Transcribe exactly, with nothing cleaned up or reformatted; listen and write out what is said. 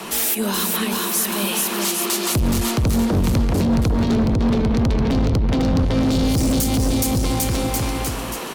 You are my space.